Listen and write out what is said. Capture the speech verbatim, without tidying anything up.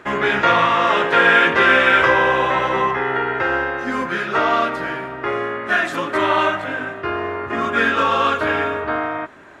Jubilate Deo, jubilate, exultate, jubilate.